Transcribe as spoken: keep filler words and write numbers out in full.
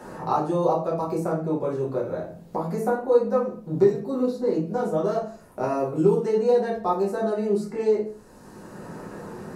आज जो आपका पाकिस्तान के ऊपर जो कर रहा है, पाकिस्तान को एकदम बिल्कुल उसने इतना ज्यादा लोन दे दिया दैट पाकिस्तान अभी उसके